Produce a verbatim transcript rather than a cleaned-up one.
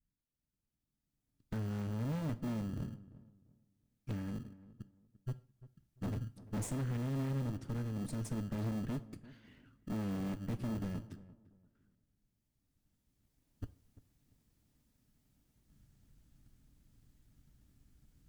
بس انا حاليا يعني بتفرج على مسلسل بريزون بريك وبريكنج باد.